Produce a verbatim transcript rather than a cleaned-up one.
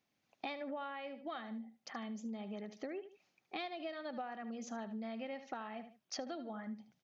and y one times negative three. And again on the bottom, we still have negative five to the one